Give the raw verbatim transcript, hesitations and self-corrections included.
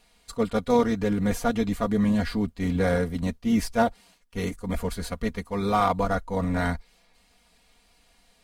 ascoltatori del messaggio di Fabio Mignasciutti, il vignettista che, come forse sapete, collabora con